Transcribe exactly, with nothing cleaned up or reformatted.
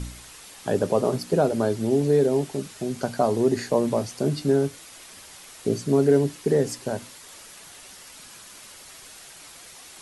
Aí dá pra dar uma respirada, mas no verão, quando, quando tá calor e chove bastante, né? Pensa numa grama que cresce, cara.